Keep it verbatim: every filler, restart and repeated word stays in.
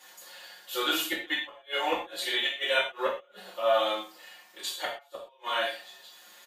So this is going to be my new one. It's going to get me down the road. Um, it's past all of my